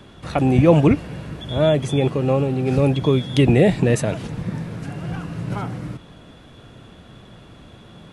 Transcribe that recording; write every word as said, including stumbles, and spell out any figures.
xam ni yombul ah gis ngeen ko noonu ñu ngi noonu di ko génnee ndeysaan